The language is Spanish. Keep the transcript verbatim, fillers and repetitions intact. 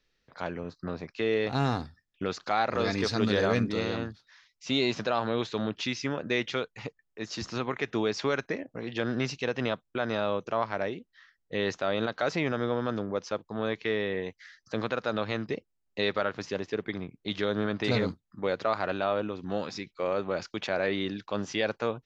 acá los no sé qué, Ah, los carros que organizando el fluyeran evento, bien. digamos. Sí, este trabajo me gustó muchísimo. De hecho, es chistoso porque tuve suerte, porque yo ni siquiera tenía planeado trabajar ahí. Eh, estaba ahí en la casa y un amigo me mandó un WhatsApp como de que están contratando gente eh, para el Festival Estéreo Picnic. Y yo en mi mente dije, Claro. voy a trabajar al lado de los músicos, voy a escuchar ahí el concierto.